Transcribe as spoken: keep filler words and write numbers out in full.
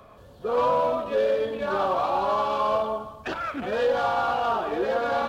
သုံးကြိမ်မြောက်အောင်ဘုရားရေ